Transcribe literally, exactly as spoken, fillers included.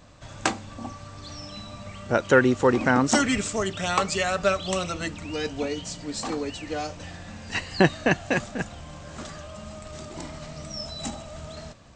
About thirty, forty pounds? thirty to forty pounds, yeah, about one of the big lead weights, with steel weights we got.